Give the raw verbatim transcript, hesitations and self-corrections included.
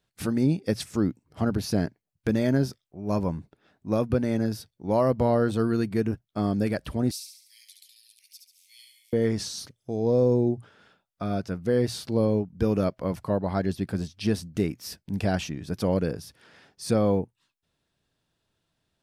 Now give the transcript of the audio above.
For me, it's fruit, one hundred percent. Bananas, love them. Love bananas. Lara bars are really good. Um, they got twenty. Very slow. Uh, it's a very slow buildup of carbohydrates because it's just dates and cashews. That's all it is. So